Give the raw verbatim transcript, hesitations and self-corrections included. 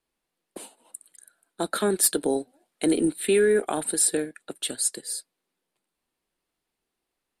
A constable, an inferior officer of justice.